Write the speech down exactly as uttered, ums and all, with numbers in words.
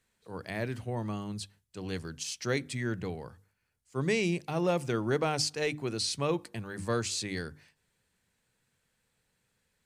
or added hormones delivered straight to your door. For me, I love their ribeye steak with a smoke and reverse sear.